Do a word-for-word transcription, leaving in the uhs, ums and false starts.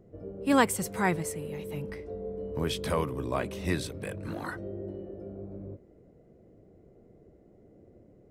He likes his privacy, I think. Wish Toad would like his a bit more.